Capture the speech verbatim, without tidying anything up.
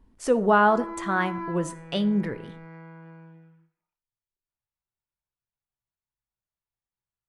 So Wild Thyme was angry.